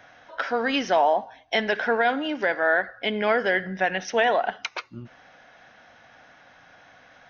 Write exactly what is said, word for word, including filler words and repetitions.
Carrizal in the Caroni River in northern Venezuela. Mm.